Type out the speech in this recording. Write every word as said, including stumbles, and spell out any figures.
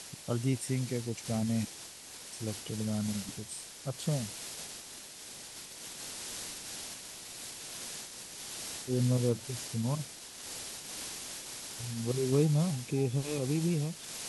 अरिजीत सिंह के कुछ गाने, सिलेक्टेड गाने कुछ अच्छे हैं। सुनो वही वही ना कि है, अभी भी है।